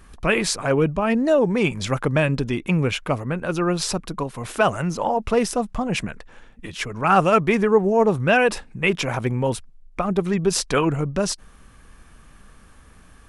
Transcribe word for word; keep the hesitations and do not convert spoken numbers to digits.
place I would by no means recommend to the English government as a receptacle for felons or place of punishment. It should rather be the reward of merit, nature having most bountifully bestowed her best